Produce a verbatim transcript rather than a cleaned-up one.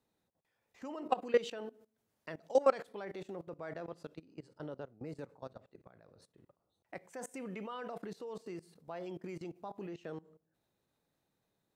Human population and over-exploitation of the biodiversity is another major cause of the biodiversity loss. Excessive demand of resources by increasing population